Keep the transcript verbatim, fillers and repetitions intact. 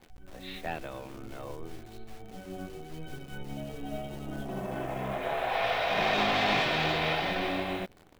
The shadow knows.